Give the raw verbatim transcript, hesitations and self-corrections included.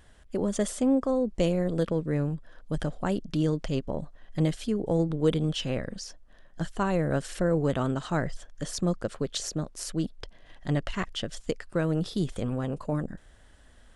It was a single, bare little room with a white deal table and a few old wooden chairs, a fire of fir wood on the hearth, the smoke of which smelt sweet, and a patch of thick-growing heath in one corner.